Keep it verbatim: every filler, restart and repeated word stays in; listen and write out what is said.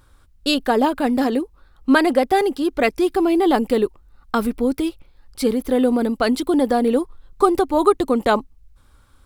ఈ కళాఖండాలు మన గతానికి ప్రత్యేకమైన లంకెలు, అవి పోతే చరిత్రలో మనం పంచుకున్న దానిలో కొంత పోగొట్టుకుంటాం.